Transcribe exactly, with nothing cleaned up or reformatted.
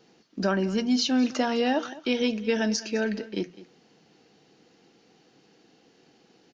Dans les éditions ultérieures, Erik Werenskiold et